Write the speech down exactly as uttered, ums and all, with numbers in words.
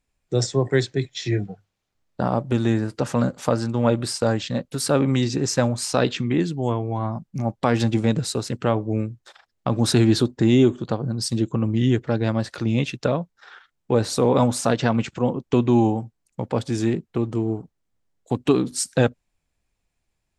da sua perspectiva. Tá, beleza. Tá falando, fazendo um website, né? Tu sabe me dizer se é um site mesmo ou é uma, uma página de venda só assim para algum, algum serviço teu que tu tá fazendo assim de economia para ganhar mais cliente e tal? Ou é só é um site realmente pro- todo, como eu posso dizer, todo, com to- é,